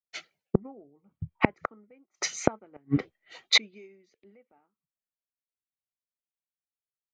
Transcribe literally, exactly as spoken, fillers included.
Rawle had convinced Sutherland to use liver